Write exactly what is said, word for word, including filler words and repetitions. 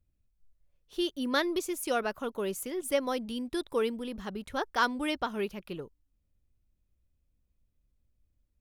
সি ইমান বেছি চিঞৰ বাখৰ কৰিছিল যে মই দিনটোত কৰিম বুলি ভাবি থোৱা কামবোৰেই পাহৰি থাকিলোঁ।